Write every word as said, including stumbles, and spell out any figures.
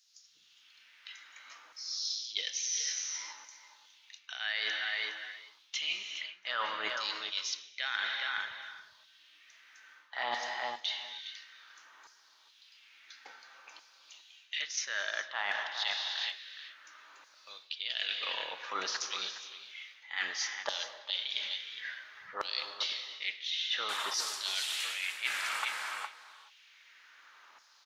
Yes, I, I think everything is done, and it's uh, time to check. Okay, I'll go full screen and start playing. Right, it should start raining.